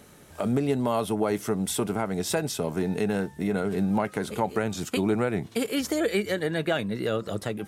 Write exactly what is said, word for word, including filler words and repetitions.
a million miles away from sort of having a sense of in, in a, you know, in my case, a comprehensive school it, in Reading. Is there, and again, I'll, I'll take it